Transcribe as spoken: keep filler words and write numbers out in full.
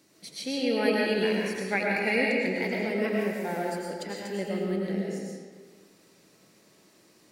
G U I Emacs to write code and edit my macro files which have to live on Windows.